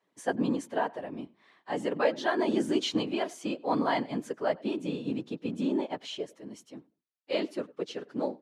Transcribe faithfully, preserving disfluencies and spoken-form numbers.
с администраторами азербайджаноязычной версии онлайн-энциклопедии и википедийной общественности. Эльтюрк подчеркнул,